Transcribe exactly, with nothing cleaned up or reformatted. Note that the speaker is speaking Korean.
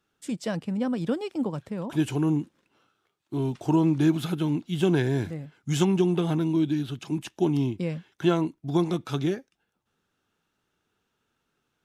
수 있지 않겠느냐 아마 이런 얘기인 것 같아요. 근데 저는 어, 그런 내부 사정 이전에 네. 위성정당 하는 거에 대해서 정치권이 예. 그냥 무감각하게